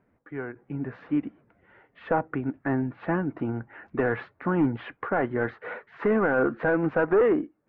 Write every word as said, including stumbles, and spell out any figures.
appeared in the city, shouting and chanting their strange prayers several times a day.